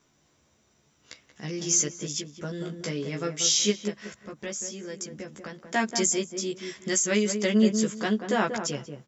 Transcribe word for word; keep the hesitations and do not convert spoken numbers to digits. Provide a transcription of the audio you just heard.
Алиса, ты ебанутая, я вообще-то попросила тебя ВКонтакте зайти на свою страницу ВКонтакте.